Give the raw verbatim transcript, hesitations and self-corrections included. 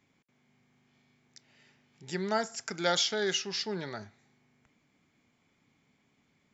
гимнастика для шеи шушунина